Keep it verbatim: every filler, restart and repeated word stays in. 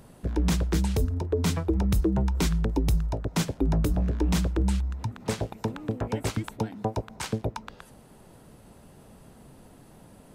That's this one.